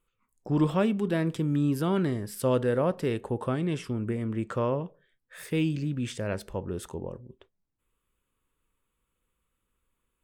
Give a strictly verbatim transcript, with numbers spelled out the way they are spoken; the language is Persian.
گروهایی بودن که میزان صادرات کوکائینشون به امریکا خیلی بیشتر از پابلو اسکوبار بود.